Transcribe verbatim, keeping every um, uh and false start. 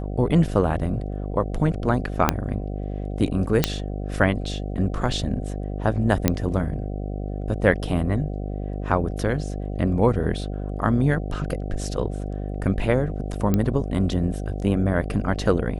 or enfilading, or point-blank firing, the English, French, and Prussians have nothing to learn, but their cannon, howitzers, and mortars are mere pocket pistols compared with the formidable engines of the American artillery.